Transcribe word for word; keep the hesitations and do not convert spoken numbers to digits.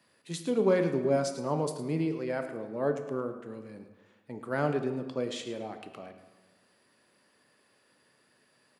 She stood away to the west, and almost immediately after, a large berg drove in and grounded in the place she had occupied.